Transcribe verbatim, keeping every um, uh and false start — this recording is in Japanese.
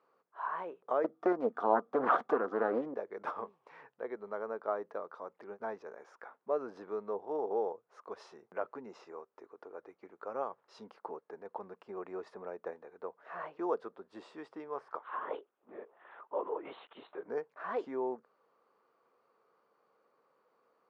はい。相手に代わってもらったらそれはいいんだけど、うん、だけどなかなか相手は変わってくれないじゃないですか。まず自分の方を少し楽にしようっていうことができるから、新機構ってね、この気を利用してもらいたいんだけど、はい、今日はちょっと実習してみますか。はい。ね、あの意識してね、はい、気を